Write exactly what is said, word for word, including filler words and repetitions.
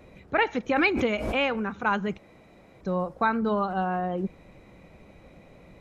Però effettivamente è una frase che quando uh,